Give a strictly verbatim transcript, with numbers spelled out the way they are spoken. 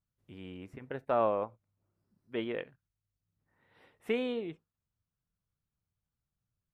Y siempre he estado... veía- Sí,